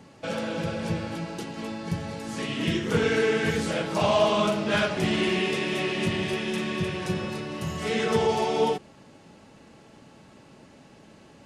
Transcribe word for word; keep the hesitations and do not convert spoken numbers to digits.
Sie grüßen von der Bier, sie rufen